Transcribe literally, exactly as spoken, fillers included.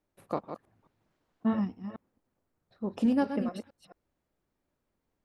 か。はい。そう、気になってました。